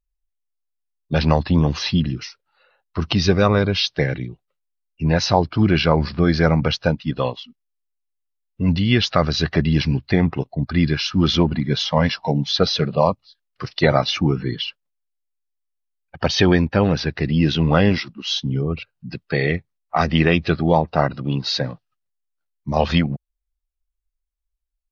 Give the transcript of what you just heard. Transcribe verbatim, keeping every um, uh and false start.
Mas não tinham filhos, porque Isabel era estéril, e nessa altura já os dois eram bastante idosos. Um dia estava Zacarias no templo a cumprir as suas obrigações como sacerdote, porque era a sua vez. Apareceu então a Zacarias um anjo do Senhor, de pé, à direita do altar do incenso. Mal viu